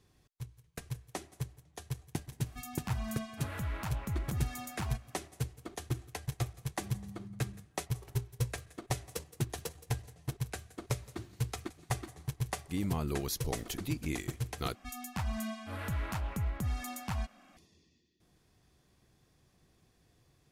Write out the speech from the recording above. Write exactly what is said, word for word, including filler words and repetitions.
gehmallos punkt de